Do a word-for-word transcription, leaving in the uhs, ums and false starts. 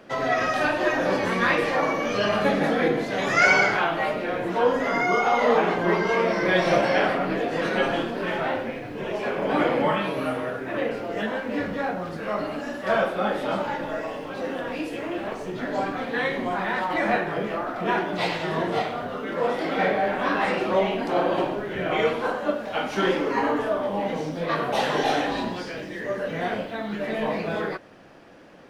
Yeah, it's nice, huh? I'm sure you would.